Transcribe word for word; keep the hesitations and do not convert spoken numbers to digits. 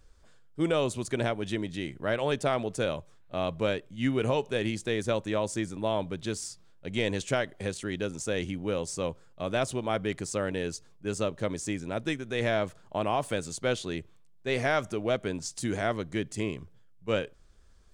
who knows what's going to happen with Jimmy G, right? Only time will tell. Uh, but you would hope that he stays healthy all season long, but just, again, his track history doesn't say he will. So uh, that's what my big concern is this upcoming season. I think that they have, on offense especially, they have the weapons to have a good team. But